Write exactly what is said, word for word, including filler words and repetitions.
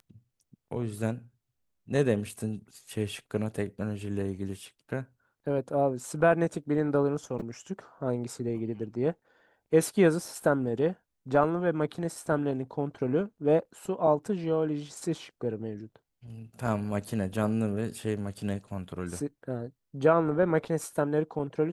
O yüzden ne demiştin şey şıkkına, teknolojiyle ilgili şıkkı? Evet abi, sibernetik bilim dalını sormuştuk hangisiyle ilgilidir diye. Eski yazı sistemleri, canlı ve makine sistemlerinin kontrolü ve su altı jeolojisi şıkları mevcut. Hmm, Tamam, makine, canlı ve şey makine kontrolü. Si- e, canlı ve makine sistemleri kontrolü